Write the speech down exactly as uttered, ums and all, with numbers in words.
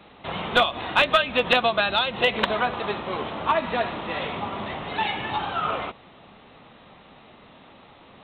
No, I'm going to Devil Man. I'm taking the rest of his food. I'm done today.